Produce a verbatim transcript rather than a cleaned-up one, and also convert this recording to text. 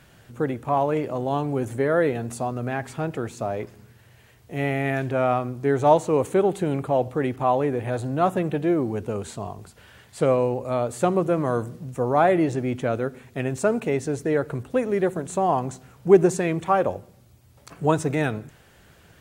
Pretty Polly, along with variants on the Max Hunter site. And um, there's also a fiddle tune called Pretty Polly that has nothing to do with those songs. So uh, some of them are varieties of each other, and in some cases they are completely different songs with the same title. Once again,